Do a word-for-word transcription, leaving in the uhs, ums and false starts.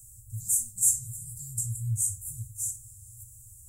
It isn't missing a few things or things and things.